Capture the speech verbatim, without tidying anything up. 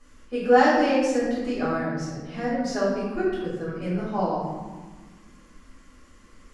He gladly accepted the arms and had himself equipped with them in the hall.